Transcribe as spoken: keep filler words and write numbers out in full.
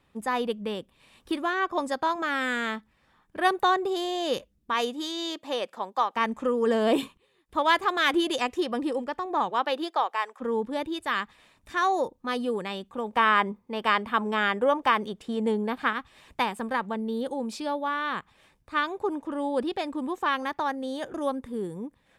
ใจเด็กๆคิดว่าคงจะต้องมาเริ่มต้นที่ไปที่เพจของก่อการครูเลยเพราะว่าถ้ามาที่ The Active บางทีอุ้มก็ต้องบอกว่าไปที่ก่อการครูเพื่อที่จะเข้ามาอยู่ในโครงการในการทำงานร่วมกันอีกทีนึงนะคะแต่สำหรับวันนี้อุ้มเชื่อว่าทั้งคุณครูที่เป็นคุณผู้ฟังนะตอนนี้รวมถึง